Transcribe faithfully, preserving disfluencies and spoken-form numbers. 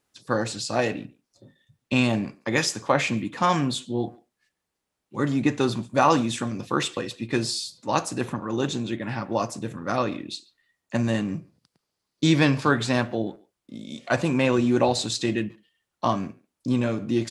for our society. And I guess the question becomes, well, where do you get those values from in the first place? Because lots of different religions are going to have lots of different values. And then even, for example, I think, Maylee, you had also stated, um, you know, the